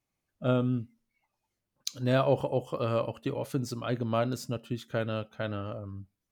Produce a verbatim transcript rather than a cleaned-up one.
Ähm, na ja, auch auch äh, auch die Offense im Allgemeinen ist natürlich keine keine, ähm